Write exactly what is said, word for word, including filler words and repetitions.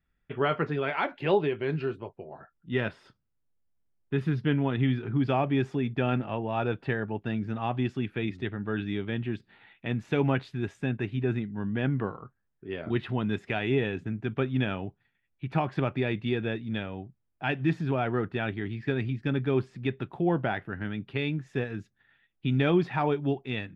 referencing like I've killed the Avengers before. Yes. This has been one who's who's obviously done a lot of terrible things and obviously faced different versions of the Avengers, and so much to the extent that he doesn't even remember yeah. which one this guy is. And but you know, he talks about the idea that you know, I this is what I wrote down here. He's gonna he's gonna go get the core back for him, and Kang says he knows how it will end.